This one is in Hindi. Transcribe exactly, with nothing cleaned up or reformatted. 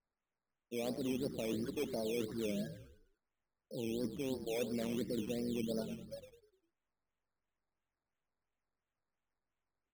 यहाँ पर ये जो फाइबर के टावर्स जो हैं वो तो बहुत महंगे पड़ जाएंगे बनाने में।